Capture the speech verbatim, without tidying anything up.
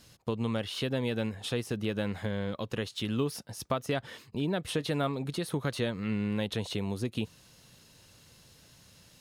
pod numer siedem jeden sześćset jeden o treści luz, spacja i napiszecie nam, gdzie słuchacie najczęściej muzyki.